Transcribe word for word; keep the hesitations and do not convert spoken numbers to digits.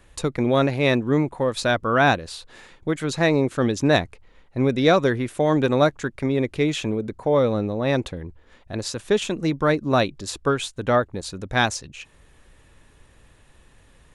took in one hand Ruhmkorff's apparatus, which was hanging from his neck, and with the other he formed an electric communication with the coil and the lantern, and a sufficiently bright light dispersed the darkness of the passage.